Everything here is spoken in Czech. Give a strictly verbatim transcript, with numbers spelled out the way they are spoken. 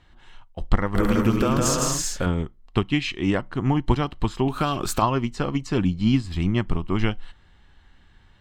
Opravdový dotaz. Totiž, jak můj pořad poslouchá stále více a více lidí, zřejmě protože